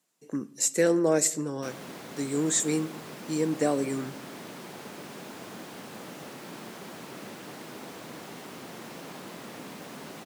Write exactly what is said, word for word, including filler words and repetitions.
Sitten stil neistinoar, de jûnswyn hie him deljûn.